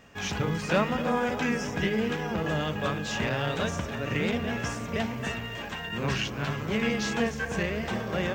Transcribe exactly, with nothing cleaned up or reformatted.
Что со мной ты сделала? Помчалось время вспять. Нужна мне вечность целая,